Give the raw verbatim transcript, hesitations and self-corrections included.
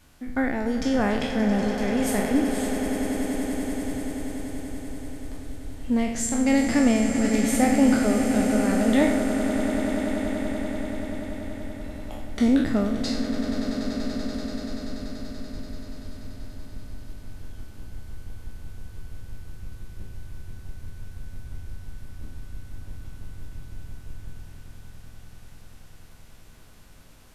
our L E D light for another thirty seconds. Next, I'm going to come in with a second coat of the lavender, thin coat,